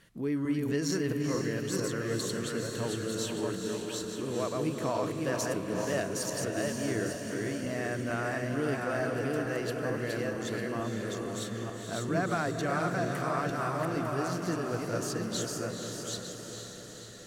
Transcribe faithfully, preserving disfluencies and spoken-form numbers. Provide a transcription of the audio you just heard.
We revisited programs that our listeners had told us were what we call best of the best for that year. And I'm really glad that today's program was among those. Uh, Rabbi Jonathan Cahn not only visited with us in this